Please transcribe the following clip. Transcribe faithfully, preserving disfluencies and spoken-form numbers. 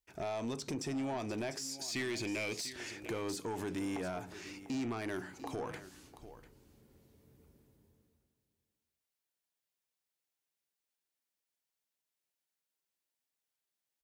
Um, let's continue on. The next series of notes goes over the uh, E minor chord.